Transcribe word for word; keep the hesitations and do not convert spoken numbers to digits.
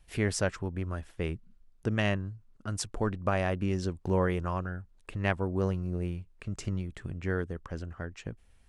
Fear such will be my fate. The man, unsupported by ideas of glory and honor, can never willingly continue to endure their present hardship.